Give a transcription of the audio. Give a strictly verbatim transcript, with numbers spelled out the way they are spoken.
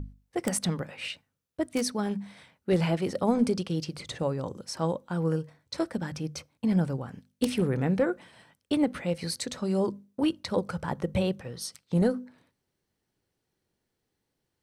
the custom brush. But this one will have its own dedicated tutorial, so I will talk about it in another one. If you remember, in the previous tutorial, we talked about the papers, you know?